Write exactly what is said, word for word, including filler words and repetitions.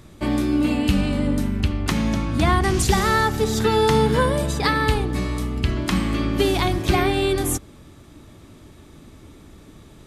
In mir, ja, dann schlaf ich ruhig ein, wie ein kleines